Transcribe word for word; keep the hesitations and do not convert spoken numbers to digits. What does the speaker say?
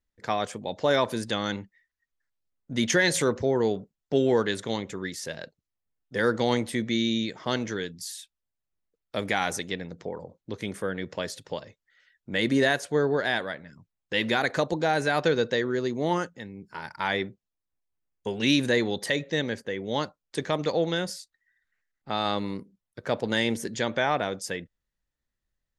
The college football playoff is done. The transfer portal board is going to reset. There are going to be hundreds of guys that get in the portal looking for a new place to play. Maybe that's where we're at right now. They've got a couple guys out there that they really want, and I, I believe they will take them if they want to come to Ole Miss. Um, a couple names that jump out, I would say